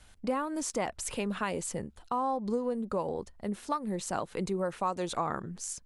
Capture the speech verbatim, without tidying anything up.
Down the steps came Hyacinth, all blue and gold, and flung herself into her father's arms.